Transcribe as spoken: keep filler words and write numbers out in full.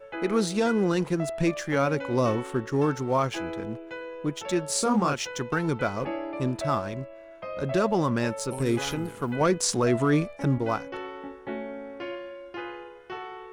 It was young Lincoln's patriotic love for George Washington which did so much to bring about, in time, a double emancipation from white slavery and black.